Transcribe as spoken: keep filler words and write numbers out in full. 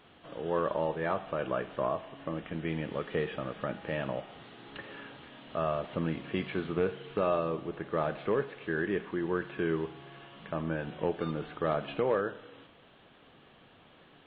or all the outside lights off from a convenient location on the front panel. Uh, some neat features of this uh, with the garage door security, if we were to come and open this garage door,